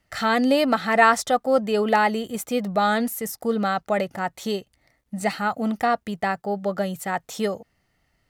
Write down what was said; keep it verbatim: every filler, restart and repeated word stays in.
खानले महाराष्ट्रको देवलालीस्थित बार्न्स स्कुलमा पढेका थिए, जहाँ उनका पिताको बगैँचा थियो।